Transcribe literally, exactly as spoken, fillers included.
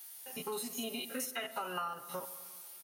positivi rispetto all'altro.